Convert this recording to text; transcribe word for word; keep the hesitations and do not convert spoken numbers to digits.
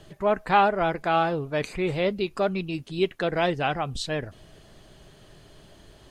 Pedwar car ar gael, felly hen ddigon i ni gyd gyrraedd ar amser.